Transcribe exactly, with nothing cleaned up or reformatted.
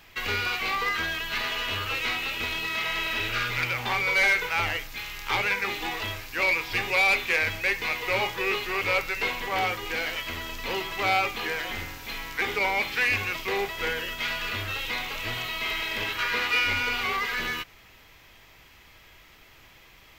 On last night, out in the woods, you ought to see Wildcat make my dog good, good. I said, Miss Wildcat, oh Wildcat, please don't treat me so bad.